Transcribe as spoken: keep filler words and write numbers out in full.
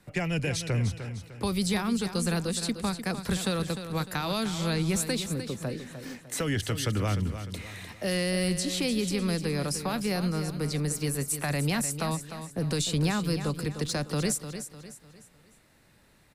pianę deszczem. Powiedziałam, że to z radości płaka... przyroda płakała, że jesteśmy tutaj. Co jeszcze przed wami? E, dzisiaj jedziemy do Jarosławia, no, będziemy zwiedzać Stare Miasto, do Sieniawy, do krypty Czartorysów.